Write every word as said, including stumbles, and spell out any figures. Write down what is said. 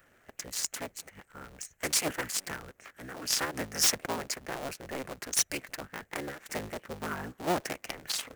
to stretch their arms. And she rushed out, and I was sadly disappointed that I wasn't able to speak to her. And after a little while, water came through.